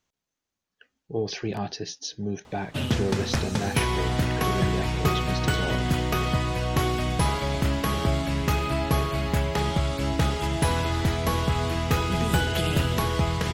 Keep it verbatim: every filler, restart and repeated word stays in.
All three artists moved back to Arista Nashville and Career Records was dissolved.